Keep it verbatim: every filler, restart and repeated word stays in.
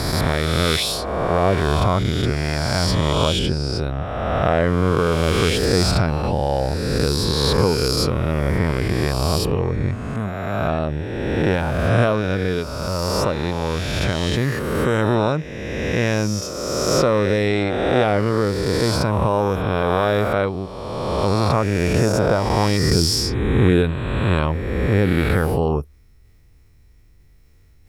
My nurse, Roger Huntington, asked me questions, and I remember my first FaceTime call is COVID, and I can't really be in the hospital with me. Um, yeah, that made it slightly more challenging for everyone. And so they, yeah, I remember the FaceTime call with my wife. I, I wasn't talking to the kids at that point because we didn't, you know, we had to be careful with